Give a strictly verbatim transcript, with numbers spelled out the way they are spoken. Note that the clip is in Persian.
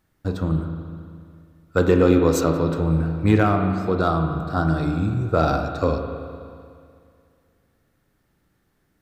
تون و دلایی با صفاتون میرم خودم تنهایی و تا